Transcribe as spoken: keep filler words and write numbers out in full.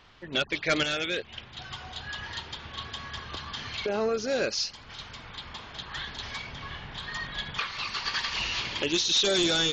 Nothing coming out of it? What the hell is this? And just to show you, I